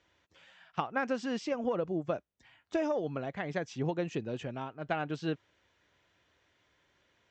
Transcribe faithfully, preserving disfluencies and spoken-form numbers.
好，那这是现货的部分。最后我们来看一下期货跟选择权啦、啊，那当然就是